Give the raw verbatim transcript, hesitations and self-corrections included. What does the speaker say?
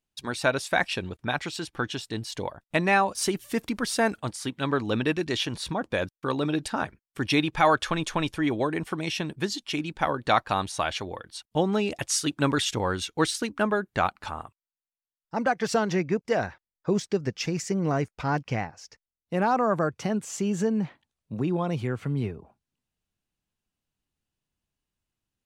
customer satisfaction with mattresses purchased in-store. And now, save fifty percent on Sleep Number limited edition smart beds for a limited time. For J D Power twenty twenty-three award information, visit j d power dot com slash awards. Only at Sleep Number stores or sleep number dot com. I'm Doctor Sanjay Gupta, host of the Chasing Life podcast. In honor of our tenth season, we want to hear from you.